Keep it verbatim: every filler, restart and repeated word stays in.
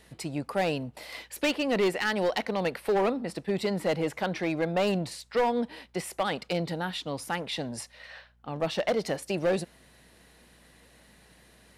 to Ukraine. Speaking at his annual economic forum, Mister Putin said his country remained strong despite international sanctions. Our Russia editor, Steve Rosen.